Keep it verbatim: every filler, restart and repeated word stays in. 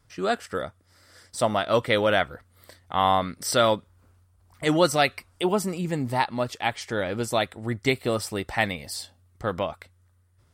Shoe Extra. So I'm like, okay, whatever. Um, so it was like, it wasn't even that much extra. It was like ridiculously pennies per book.